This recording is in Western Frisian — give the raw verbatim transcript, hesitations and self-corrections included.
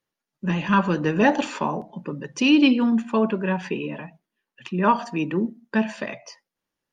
Wy hawwe de wetterfal op 'e betide jûn fotografearre, it ljocht wie doe perfekt.